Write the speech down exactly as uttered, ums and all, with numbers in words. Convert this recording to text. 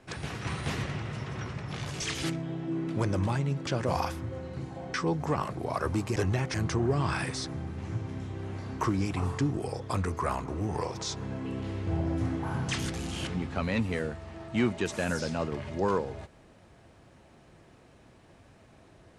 When the mining shut off, natural groundwater began to rise, creating dual underground worlds. When you come in here, you've just entered another world.